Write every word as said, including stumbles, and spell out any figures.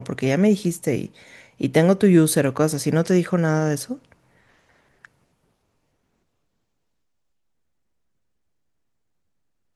porque ya me dijiste y, y tengo tu user o cosas así, ¿no te dijo nada de eso?